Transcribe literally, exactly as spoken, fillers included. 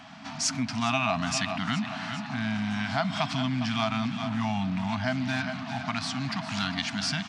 sıkıntılara rağmen sektörün hem katılımcıların yoğunluğu hem de operasyonun çok güzel geçmesi